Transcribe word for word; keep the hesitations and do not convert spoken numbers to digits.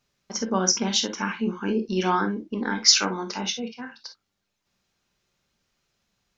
بازگشت تحریم‌های ایران این عکس را منتشر کرد.